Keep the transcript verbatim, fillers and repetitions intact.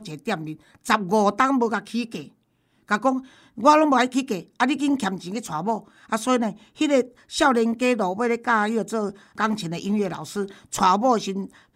一个店面，十五档无甲起价，甲讲我拢无爱起价，啊你紧欠钱去娶某，啊所以呢，迄、那个少年家路尾咧教迄个做钢琴的音乐老师，娶某时